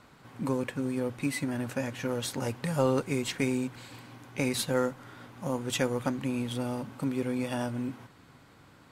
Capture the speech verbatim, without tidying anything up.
go to your P C manufacturers like Dell, H P, Acer, or whichever company's uh, computer you have, and